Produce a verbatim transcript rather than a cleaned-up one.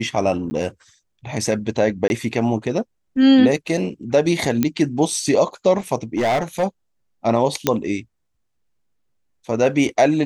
على ال- الحساب بتاعك باقي فيه كام وكده. امم. لكن ده بيخليكي تبصي اكتر فتبقي عارفة انا واصلة لايه. فده بيقلل